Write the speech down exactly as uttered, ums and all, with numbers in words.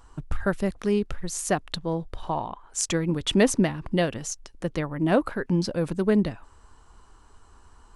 a perfectly perceptible pause, during which Miss Mapp noticed that there were no curtains over the window.